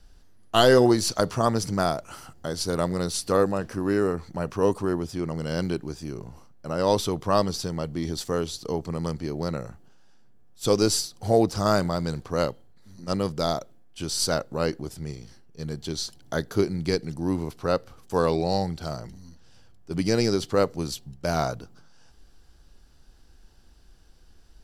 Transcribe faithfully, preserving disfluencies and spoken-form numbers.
I always, I promised Matt, I said, I'm going to start my career, my pro career with you, and I'm going to end it with you. And I also promised him I'd be his first Open Olympia winner. So this whole time I'm in prep, none of that just sat right with me. And it just, I couldn't get in the groove of prep for a long time. The beginning of this prep was bad.